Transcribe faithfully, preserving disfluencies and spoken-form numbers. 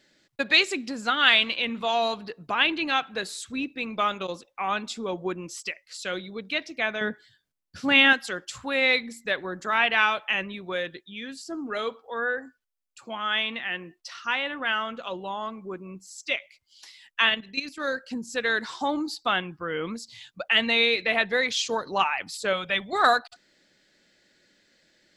The basic design involved binding up the sweeping bundles onto a wooden stick. So you would get together plants or twigs that were dried out, and you would use some rope or twine and tie it around a long wooden stick. And these were considered homespun brooms, and they, they had very short lives. So they worked